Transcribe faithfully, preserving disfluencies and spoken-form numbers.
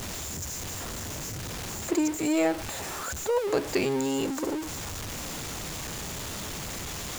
привет, кто бы ты ни был.